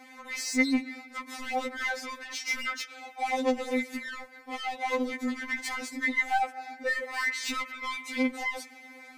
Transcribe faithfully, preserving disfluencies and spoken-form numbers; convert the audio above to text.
We see the progress of this church all the way through, all the way through the New Testament. You have the right shepherd on tables.